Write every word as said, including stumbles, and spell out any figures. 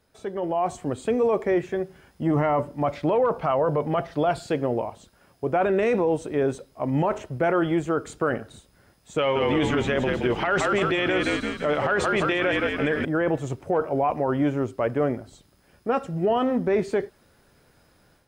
Signal loss from a single location, you have much lower power but much less signal loss. What that enables is a much better user experience. So, so the user is able to do higher speed data, uh, higher speed data, and you're able to support a lot more users by doing this. And that's one basic